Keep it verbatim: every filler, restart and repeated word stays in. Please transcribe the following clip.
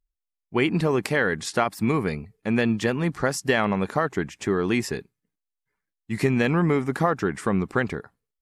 Wait until the carriage stops moving and then gently press down on the cartridge to release it. You can then remove the cartridge from the printer.